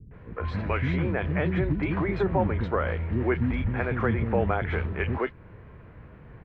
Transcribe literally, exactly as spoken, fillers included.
Machine and engine degreaser foaming spray with deep penetrating foam action. It quick